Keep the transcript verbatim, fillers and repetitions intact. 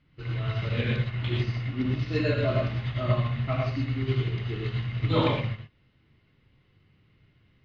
Is, would you say that uh, uh, constitutes? No.